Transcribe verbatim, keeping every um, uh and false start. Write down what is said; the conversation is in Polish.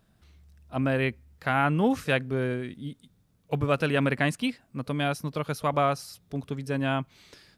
Amerykanów, jakby i obywateli amerykańskich, natomiast no trochę słaba z punktu widzenia